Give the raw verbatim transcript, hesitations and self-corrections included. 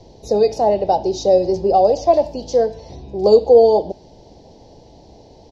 So excited about these shows is we always try to feature local